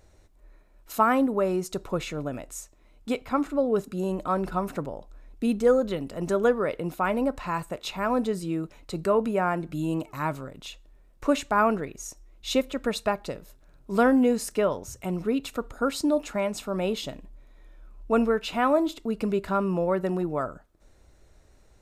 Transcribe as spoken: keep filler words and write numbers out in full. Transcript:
Find ways to push your limits. Get comfortable with being uncomfortable. Be diligent and deliberate in finding a path that challenges you to go beyond being average. Push boundaries, shift your perspective, learn new skills, and reach for personal transformation. When we're challenged, we can become more than we were.